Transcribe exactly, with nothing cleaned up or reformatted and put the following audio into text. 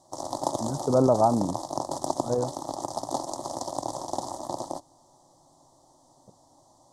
الناس تبلغ عني. ايوه